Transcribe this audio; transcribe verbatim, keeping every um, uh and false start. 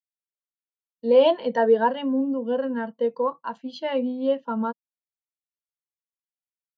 Lehen eta Bigarren Mundu Gerren arteko afixa-egile famatua da.